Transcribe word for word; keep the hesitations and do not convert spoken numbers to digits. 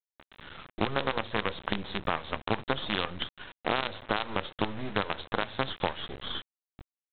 Una de les seves principals aportacions ha estat l'estudi de les traces fòssils.